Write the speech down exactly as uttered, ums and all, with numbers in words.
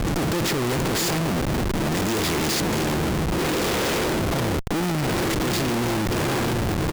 Pokračuj jako sami, nevěřili jsme.